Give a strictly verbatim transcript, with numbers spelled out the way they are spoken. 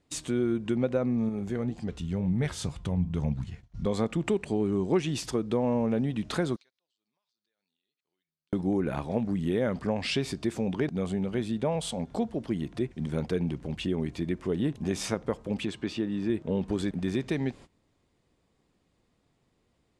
De Madame Véronique Matillon, maire sortante de Rambouillet. Dans un tout autre registre, dans la nuit du treize au quatorze de Gaulle à Rambouillet, un plancher s'est effondré dans une résidence en copropriété. Une vingtaine de pompiers ont été déployés. Des sapeurs-pompiers spécialisés ont posé des étais